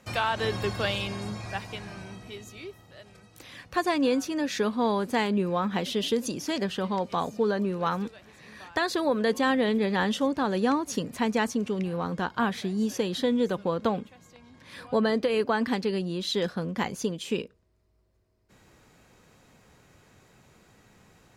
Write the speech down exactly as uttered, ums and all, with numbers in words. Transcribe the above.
guarded the Queen back in his youth. 他在年轻的时候，在女王还是十几岁的时候保护了女王。当时我们的家人仍然收到了邀请，参加庆祝女王的二十一岁生日的活动。我们对观看这个仪式很感兴趣。